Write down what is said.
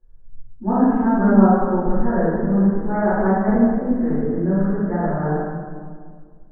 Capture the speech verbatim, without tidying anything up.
One of Trump Robot's four propellers is known to flare up like letting speakers in Milford, Delaware.